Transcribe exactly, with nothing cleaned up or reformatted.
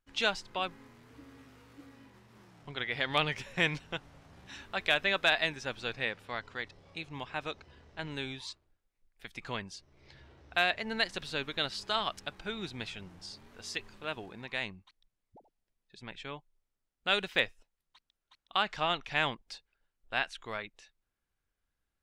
just by... I'm gonna get hit and run again. Okay, I think I better end this episode here before I create even more havoc and lose fifty coins. Uh, in the next episode, we're going to start Apu's missions, the sixth level in the game. Just make sure. No, the fifth. I can't count. That's great.